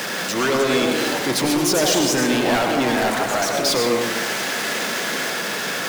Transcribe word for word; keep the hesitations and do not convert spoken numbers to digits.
It's really between sessions and even after practice. So